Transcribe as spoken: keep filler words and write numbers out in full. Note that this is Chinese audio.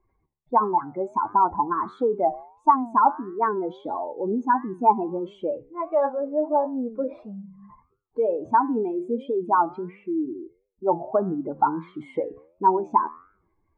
让两个小道童啊睡得像小比一样的熟。我们小比现在还在睡，那个不是昏迷不醒。对，小比每次睡觉就是用昏迷的方式睡。那我想